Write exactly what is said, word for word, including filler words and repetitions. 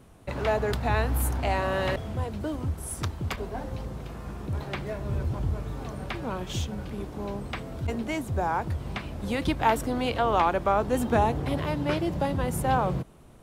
Leather pants and my boots. Russian people. And this bag, you keep asking me a lot about this bag, and I made it by myself.